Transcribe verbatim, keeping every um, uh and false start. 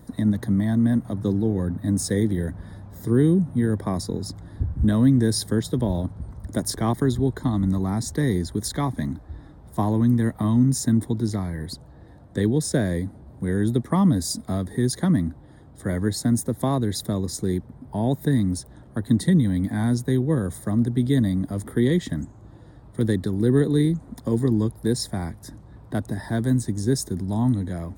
and the commandment of the Lord and Savior through your apostles, knowing this first of all, that scoffers will come in the last days with scoffing, following their own sinful desires. They will say, where is the promise of his coming? For ever since the fathers fell asleep, all things are continuing as they were from the beginning of creation. For they deliberately overlook this fact, that the heavens existed long ago,